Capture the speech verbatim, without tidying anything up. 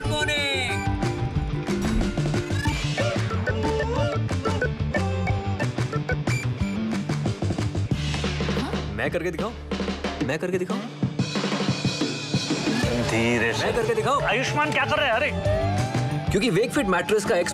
morning. मैं करके दिखाऊं? मैं करके दिखाऊं? धीरे से। मैं करके दिखाऊं? आयुष्मान क्या कर रहे हैं? अरे क्योंकि वेकफिट मैट्रेस का एक्स